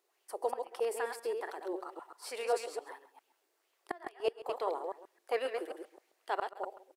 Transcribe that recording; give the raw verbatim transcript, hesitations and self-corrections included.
そこまで計算していたかどうかは知る由もない。ただ言えることは手袋、タバコ、